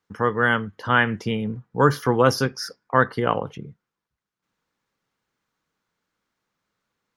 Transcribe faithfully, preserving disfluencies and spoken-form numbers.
program Time Team works for Wessex Archaeology.